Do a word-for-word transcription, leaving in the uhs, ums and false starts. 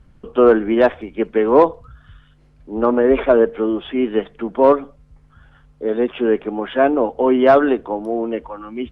Todo el viraje que pegó no me deja de producir estupor el hecho de que Moyano hoy hable como un economista